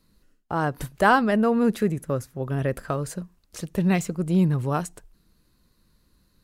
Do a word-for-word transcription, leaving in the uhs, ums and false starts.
А, да, мен много ме очуди този слоган Red House след тринайсет години на власт.